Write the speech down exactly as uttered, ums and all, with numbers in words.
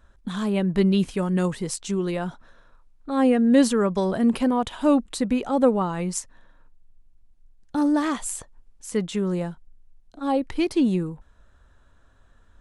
I am beneath your notice, Julia. I am miserable and cannot hope to be otherwise." "Alas," said Julia, "I pity you."